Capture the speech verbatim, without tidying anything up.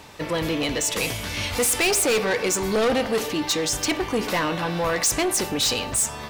the blending industry. The Space Saver is loaded with features typically found on more expensive machines.